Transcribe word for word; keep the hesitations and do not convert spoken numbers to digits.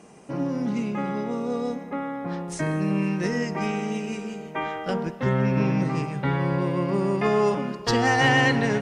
ही हो जिंदगी अब तुम ही हो चैन